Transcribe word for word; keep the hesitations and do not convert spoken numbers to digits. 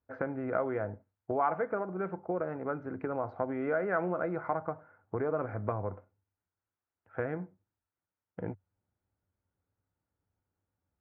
الاجسام دي قوي يعني. وعلى فكره برضه ليا في الكوره يعني، بنزل كده مع اصحابي، هي اي عموما اي حركه ورياضه انا بحبها برضه. فاهم؟ انت